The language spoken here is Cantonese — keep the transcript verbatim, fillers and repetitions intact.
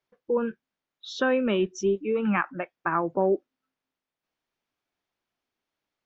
般，雖未至於壓力爆煲